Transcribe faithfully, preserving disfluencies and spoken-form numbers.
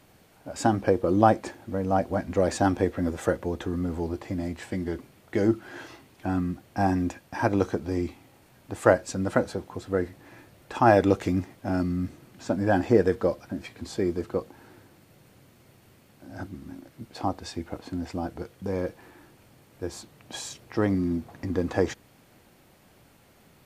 sandpaper, light, very light, wet and dry sandpapering of the fretboard to remove all the teenage finger goo, um, and had a look at the the frets. And the frets, of course, are very tired looking. Um, certainly down here they've got, I don't know if you can see, they've got, um, it's hard to see perhaps in this light, but there there's string indentation